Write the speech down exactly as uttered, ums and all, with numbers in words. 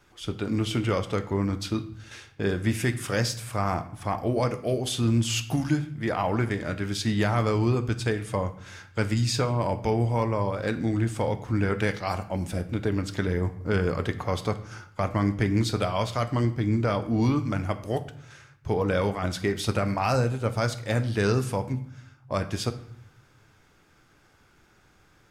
Så den, nu synes jeg også, der er gået noget tid. Vi fik frist fra, fra over et år siden, skulle vi aflevere. Det vil sige, at jeg har været ude og betale for revisorer og bogholder og alt muligt for at kunne lave det ret omfattende, det man skal lave. Og det koster ret mange penge, så der er også ret mange penge, der er ude, man har brugt på at lave regnskab. Så der er meget af det, der faktisk er lavet for dem. Og at det så